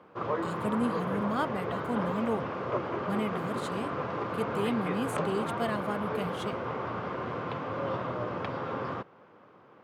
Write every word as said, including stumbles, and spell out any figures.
આગળની હરોળમાં બેઠકો ન લો. મને ડર છે કે તે મને સ્ટેજ પર આવવાનું કહેશે.